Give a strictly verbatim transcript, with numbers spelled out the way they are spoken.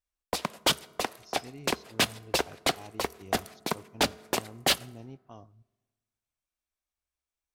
The city is surrounded by paddy fields, coconut farms, and many ponds.